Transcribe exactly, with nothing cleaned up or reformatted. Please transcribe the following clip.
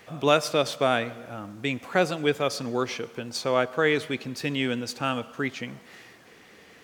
blessed us by um, being present with us in worship. And so I pray as we continue in this time of preaching